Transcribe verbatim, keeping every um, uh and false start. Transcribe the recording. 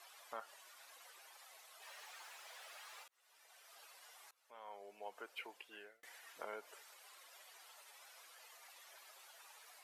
Ha, o muhabbet çok iyi. Evet.